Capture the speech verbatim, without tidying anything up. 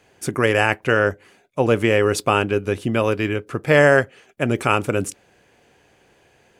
It's a great actor. Olivier responded, the humility to prepare and the confidence.